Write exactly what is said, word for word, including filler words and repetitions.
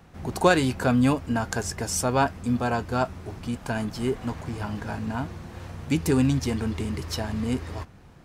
Gutwara iyi kamyo ni akazi gasaba imbaraga, ubwitange no kwihangana bitewe n'ingendo ndende cyane.